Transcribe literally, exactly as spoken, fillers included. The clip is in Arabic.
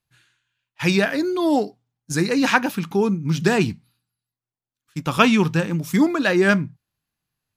هي انه زي اي حاجة في الكون مش دايم، في تغير دائم، وفي يوم من الايام